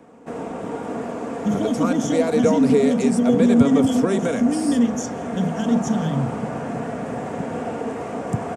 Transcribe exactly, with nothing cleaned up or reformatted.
And the time to be added on here is a minimum of three minutes. Three minutes of added time.